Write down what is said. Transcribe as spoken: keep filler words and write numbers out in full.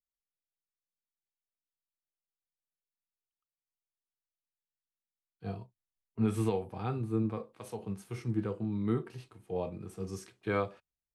Ja. Und es ist auch Wahnsinn, wa was auch inzwischen wiederum möglich geworden ist. Also, es gibt ja